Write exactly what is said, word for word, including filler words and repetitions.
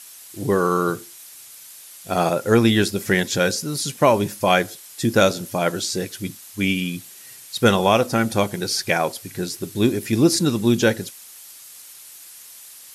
were uh, early years of the franchise. This is probably five, two thousand five or six. We we spent a lot of time talking to scouts because the Blue. If you listen to the Blue Jackets